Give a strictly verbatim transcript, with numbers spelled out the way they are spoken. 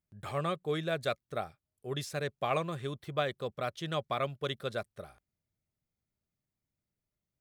ଢଣକୋଇଲା ଯାତ୍ରା ଓଡ଼ିଶାରେ ପାଳନ ହେଉଥିବା ଏକ ପ୍ରାଚୀନ ପାରମ୍ପରିକ ଯାତ୍ରା ।